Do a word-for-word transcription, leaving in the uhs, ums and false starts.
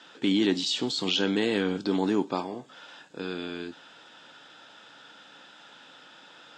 payer l'addition sans jamais euh, demander aux parents euh,